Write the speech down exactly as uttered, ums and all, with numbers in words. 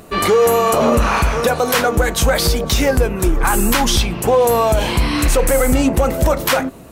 Good. Devil in a red dress, she killing me. I knew she would. So bury me one foot for